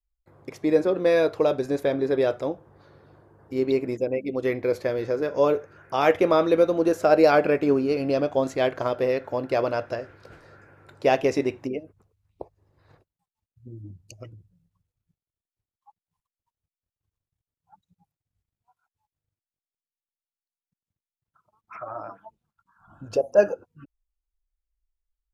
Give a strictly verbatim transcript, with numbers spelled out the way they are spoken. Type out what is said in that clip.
Experience है और मैं थोड़ा बिज़नेस फैमिली से भी आता हूँ। ये भी एक रीज़न है कि मुझे इंटरेस्ट है हमेशा से। और आर्ट के मामले में तो मुझे सारी आर्ट रटी हुई है, इंडिया में कौन सी आर्ट कहाँ पे है, कौन क्या बनाता है, क्या कैसी दिखती है। हम्म, हाँ। हाँ, जब तक